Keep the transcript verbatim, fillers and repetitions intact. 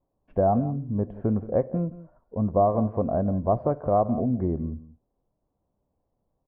Stern mit fünf Ecken und waren von einem Wassergraben umgeben.